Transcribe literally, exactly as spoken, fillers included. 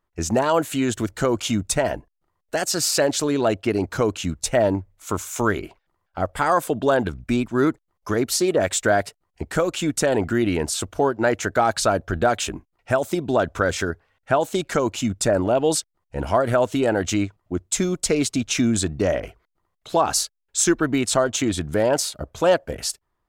is now infused with C O Q ten. That's essentially like getting C O Q ten for free. Our powerful blend of beetroot, grapeseed extract, and C O Q ten ingredients support nitric oxide production, healthy blood pressure, healthy C O Q ten levels, and heart-healthy energy with two tasty chews a day. Plus, SuperBeets Hard Chews Advance are plant-based,